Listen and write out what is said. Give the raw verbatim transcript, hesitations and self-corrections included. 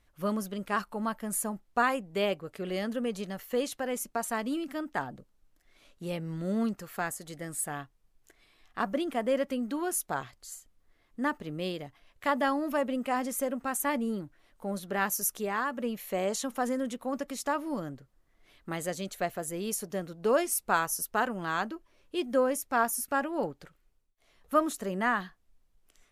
Vamos brincar com uma canção Pai d'Égua que o Leandro Medina fez para esse passarinho encantado. E é muito fácil de dançar. A brincadeira tem duas partes. Na primeira, cada um vai brincar de ser um passarinho, com os braços que abrem e fecham, fazendo de conta que está voando. Mas a gente vai fazer isso dando dois passos para um lado e dois passos para o outro. Vamos treinar?